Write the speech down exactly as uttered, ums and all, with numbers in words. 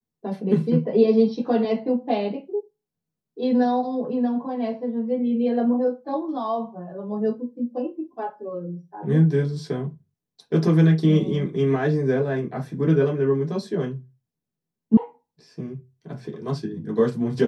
Tu acredita? E a gente conhece o Péricles e não, e não conhece a Jovelina. E ela morreu tão nova. Ela morreu com cinquenta e quatro anos, sabe? Meu Deus do céu. Eu tô vendo aqui em, em imagens dela, a figura dela me lembra muito a Alcione. Sim. A fi- Nossa, eu gosto muito de